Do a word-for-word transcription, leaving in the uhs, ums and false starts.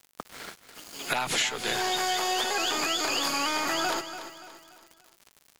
رفع شده.